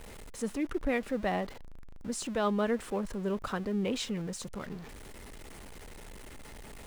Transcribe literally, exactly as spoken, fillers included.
As the three prepared for bed, Mister Bell muttered forth a little condemnation of Mister Thornton.